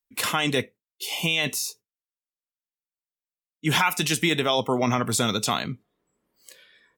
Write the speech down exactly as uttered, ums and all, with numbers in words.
kind of can't. You have to just be a developer one hundred percent of the time.